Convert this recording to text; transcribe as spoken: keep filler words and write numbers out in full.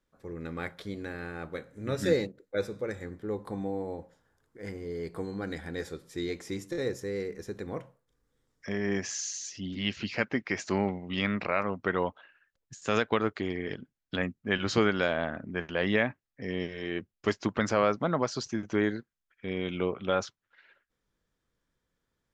por una máquina. Bueno, no Ujú. sé, en tu caso, por ejemplo, cómo, eh, cómo manejan eso. ¿Sí existe ese, ese temor? Eh, sí, fíjate que estuvo bien raro, pero ¿estás de acuerdo que la- el uso de la, de la I A, eh, pues tú pensabas, bueno, va a sustituir eh, lo- las